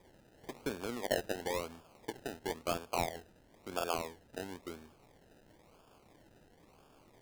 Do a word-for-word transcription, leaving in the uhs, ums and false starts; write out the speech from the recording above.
สิ่งที่ออกของเดินทุกสิ่งเปลี่ยนแปลงเก่าเป็นอะไรไม่มีจริง